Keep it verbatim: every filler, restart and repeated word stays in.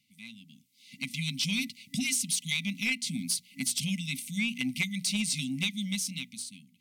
valuable. If you enjoyed, please subscribe on iTunes. It's totally free and guarantees you'll never miss an episode.